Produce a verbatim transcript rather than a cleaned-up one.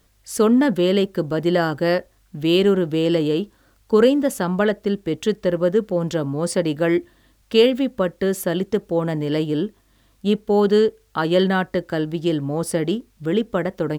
சொன்ன வேலைக்கு பதிலாக, வேறொரு வேலையை, குறைந்த சம்பளத்தில் பெற்றுத்தருவது போன்ற மோசடிகள், கேள்விப்பட்டு சலித்துப்போன நிலையில், இப்போது, அயல்நாட்டுக் கல்வியில் மோசடி, வெளிப்படத் தொடங்கியுள்ளது.